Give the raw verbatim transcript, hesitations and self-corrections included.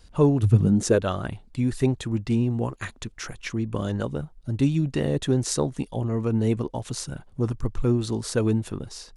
Hold, villain, said I, do you think to redeem one act of treachery by another? And do you dare to insult the honour of a naval officer with a proposal so infamous?